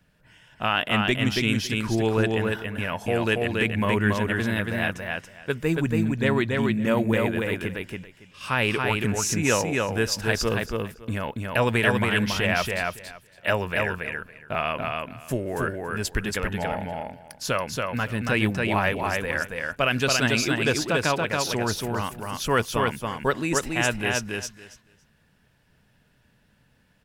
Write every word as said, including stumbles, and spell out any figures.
Uh, and big uh, and machines big to cool it, and, and you know hold you know, it, and big, and motors, big motors and everything, and everything like that. But they but would, they would, there would, there would no way, no way that they could hide, hide or conceal, or conceal this type, this type of, of you know, you know elevator, elevator mine shaft, shaft elevator, elevator um, um, for, for this particular, this particular mall. mall. So, so I'm not going to tell you why it was there, there. But I'm just but saying it would have stuck out like a sore thumb, or at least had this